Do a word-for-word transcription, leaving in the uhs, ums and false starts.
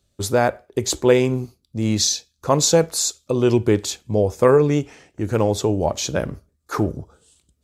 Does that explain these concepts a little bit more thoroughly? You can also watch them. Cool.